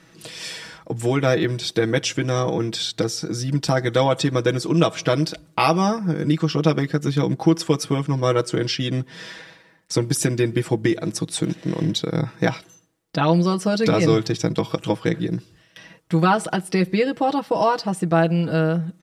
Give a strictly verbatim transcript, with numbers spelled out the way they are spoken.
Obwohl da eben der Matchwinner und das sieben Tage Dauerthema Dennis Undaff stand. Aber Nico Schlotterbeck hat sich ja um kurz vor zwölf nochmal dazu entschieden, so ein bisschen den B V B anzuzünden. Und äh, ja, darum soll es heute da gehen. Da sollte ich dann doch drauf reagieren. Du warst als D F B-Reporter vor Ort, hast die beiden äh,